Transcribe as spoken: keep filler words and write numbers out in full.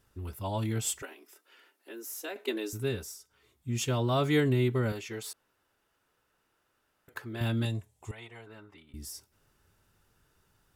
with all your strength. And second is this, you shall love your neighbor as yourself. Commandment greater than these.